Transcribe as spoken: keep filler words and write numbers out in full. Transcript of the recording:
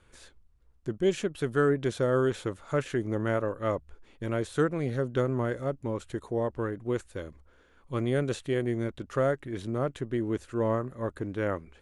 The bishops are very desirous of hushing the matter up, and I certainly have done my utmost to cooperate with them, on the understanding that the tract is not to be withdrawn or condemned.